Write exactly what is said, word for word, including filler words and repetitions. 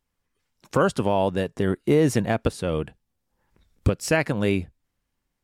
first of all, that there is an episode, but secondly,